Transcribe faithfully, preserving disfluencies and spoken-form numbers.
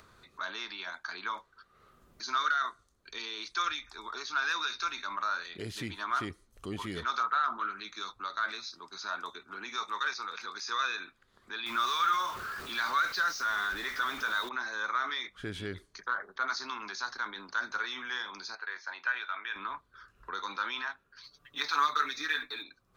Valeria, Cariló. Es una obra eh, histórica, es una deuda histórica, en verdad, de, eh, sí, de Pinamar. Sí, coincido. Porque no tratábamos los líquidos cloacales, lo que, o sea, lo que, los líquidos cloacales son lo, lo que se va del, del inodoro y las bachas a, directamente a lagunas de derrame, sí, sí. que está, están haciendo un desastre ambiental terrible, un desastre sanitario también, ¿no? Porque contamina. Y esto nos va a permitir el, el